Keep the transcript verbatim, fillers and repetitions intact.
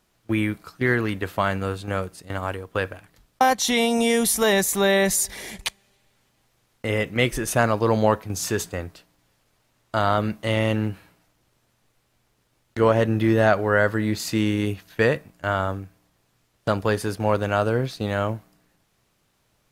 we clearly define those notes in audio playback. Watching useless. It makes it sound a little more consistent. Um, and go ahead and do that wherever you see fit. Um, some places more than others, you know.